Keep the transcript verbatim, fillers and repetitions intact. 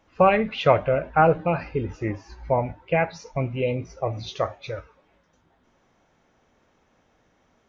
Five shorter alpha helices form caps on the ends of the structure.